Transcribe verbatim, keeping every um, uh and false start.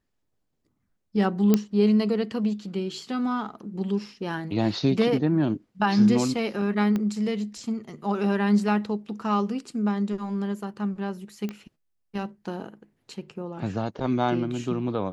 Ya bulur. Yerine göre tabii ki değişir ama bulur yani. Yani şey Bir için de demiyorum. Sizin bence or şey öğrenciler için o öğrenciler toplu kaldığı için bence onlara zaten biraz yüksek fiyat da Ha, çekiyorlar zaten diye vermeme durumu düşünüyorum. da var.